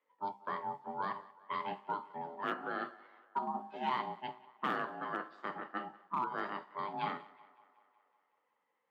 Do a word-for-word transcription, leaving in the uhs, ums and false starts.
Opal kelas dari profil lama, kemudian kita melaksanakan olahraganya.